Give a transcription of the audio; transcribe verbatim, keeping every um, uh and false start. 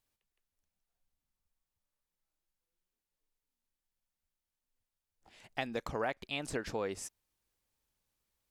And the correct answer choice